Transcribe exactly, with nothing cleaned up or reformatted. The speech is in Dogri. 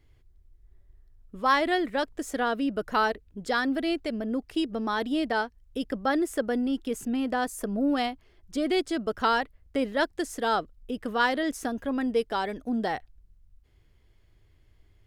वायरल रक्तस्रावी बखार जानवरें ते मनुक्खी बमारियें दा इक बन्न सबन्नी किस्में दा समूह् ऐ जेह्‌दे च बखार ते रक्तस्राव इक वायरल संक्रमण दे कारण होंदा ऐ।